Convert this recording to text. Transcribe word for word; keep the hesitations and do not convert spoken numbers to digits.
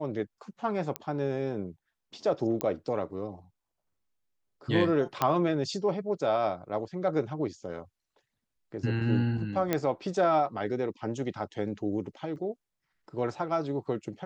어, 근데 쿠팡에서 파는 피자 도우가 있더라고요. 예. 그거를 다음에는 시도해보자라고 생각은 하고 있어요. 그래서 그 음, 쿠팡에서 피자 말 그대로 반죽이 다 된 도구를 팔고 그걸 사가지고 그걸 좀